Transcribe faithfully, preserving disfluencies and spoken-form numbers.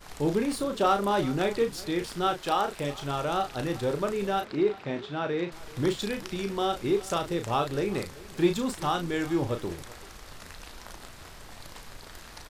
ઓગણીસો ચારમાં યુનાઇટેડ સ્ટેટ્સના ચાર ખેંચનારા અને જર્મનીના એક ખેંચનારે મિશ્રિત ટીમમાં એક સાથે ભાગ લઈને ત્રીજું સ્થાન મેળવ્યું હતું.